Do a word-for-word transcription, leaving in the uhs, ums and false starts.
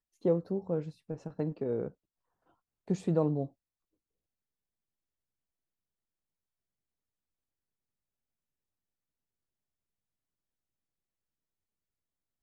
ce qu'il y a autour, je ne suis pas certaine que, que je suis dans le bon.